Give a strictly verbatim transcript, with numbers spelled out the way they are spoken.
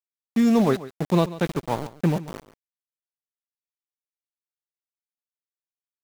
いうのも行ったりとかしてます。